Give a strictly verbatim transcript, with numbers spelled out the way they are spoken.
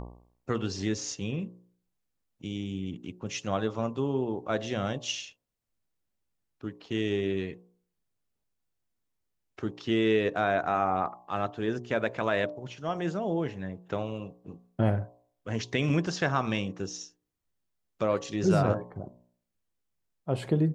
produzir assim e, e continuar levando adiante, porque porque a, a, a natureza que é daquela época continua a mesma hoje, né? Então É, a gente tem muitas ferramentas para pois é, utilizar. cara. Acho que ele